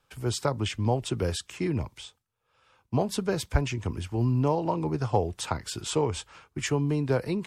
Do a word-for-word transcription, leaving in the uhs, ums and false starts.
have established Malta-based Q NOPs. Malta-based pension companies will no longer withhold tax at source, which will mean their income